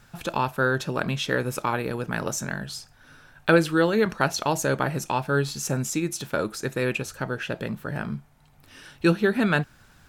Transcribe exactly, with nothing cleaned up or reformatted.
to offer to let me share this audio with my listeners. I was really impressed also by his offers to send seeds to folks if they would just cover shipping for him. You'll hear him mention